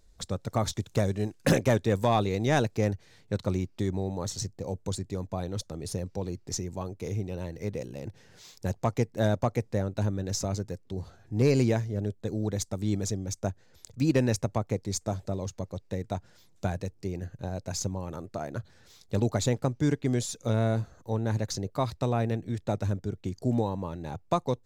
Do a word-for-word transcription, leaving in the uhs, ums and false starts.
kaksituhattakaksikymmentä käydyn, käytyjen vaalien jälkeen, jotka liittyy muun muassa sitten opposition painostamiseen, poliittisiin vankeihin ja näin edelleen. Näitä paket, äh, paketteja on tähän mennessä asetettu neljä, ja nyt uudesta viimeisimmästä viidennestä paketista talouspakotteita päätettiin äh, tässä maanantaina. Ja Lukashenkan pyrkimys äh, on nähdäkseni kahtalainen. Yhtäältä hän pyrkii kumoamaan nämä pakotteet,